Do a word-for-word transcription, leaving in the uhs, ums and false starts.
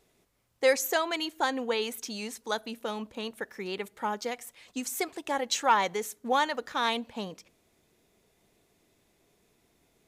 There are so many fun ways to use Fluffy Foam paint for creative projects. You've simply got to try this one-of-a-kind paint.